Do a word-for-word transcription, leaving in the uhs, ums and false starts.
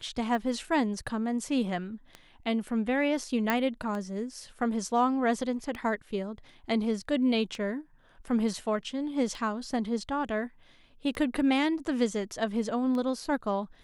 much to have his friends come and see him, and from various united causes, from his long residence at Hartfield, and his good nature, from his fortune, his house, and his daughter, he could command the visits of his own little circle,